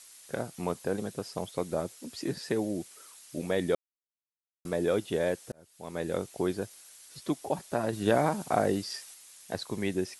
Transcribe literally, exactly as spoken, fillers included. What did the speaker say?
Cara, manter a alimentação saudável não precisa ser o, o melhor, a melhor dieta, com a melhor coisa. Se tu cortar já as, as comidas